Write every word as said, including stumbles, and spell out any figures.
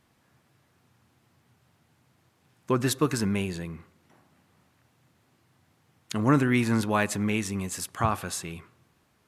Lord, this book is amazing. And one of the reasons why it's amazing is its prophecy.